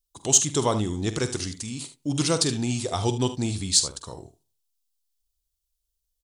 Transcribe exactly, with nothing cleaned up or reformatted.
k poskytovaniu nepretržitých, udržateľných a hodnotných výsledkov.